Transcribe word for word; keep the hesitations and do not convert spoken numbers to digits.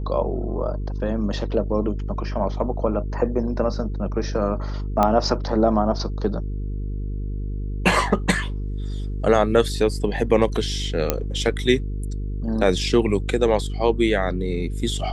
او انت فاهم مشاكلك برضه بتناقشها مع اصحابك، ولا بتحب ان انت مثلا تناقشها مع نفسك وتحلها مع نفسك كده؟ انا عن نفسي يا اسطى بحب اناقش آه، مشاكلي بتاعت امم الشغل وكده مع صحابي. يعني في صحاب